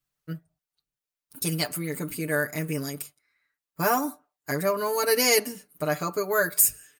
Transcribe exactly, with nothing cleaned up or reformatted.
getting up from your computer and being like, well, I don't know what I did, but I hope it worked.